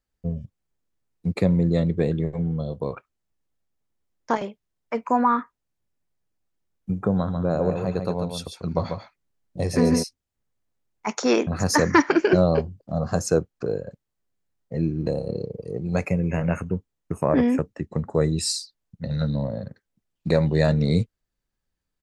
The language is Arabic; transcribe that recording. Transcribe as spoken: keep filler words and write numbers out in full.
مم. نكمل يعني باقي اليوم بار. طيب، الجمعة. الجمعة بقى أول حاجة طبعا الصبح البحر مم. أساسي. أكيد. على حسب اه على حسب ال- المكان اللي هناخده. شوف أقرب مم. شط يكون كويس، لأن إنه جنبه يعني إيه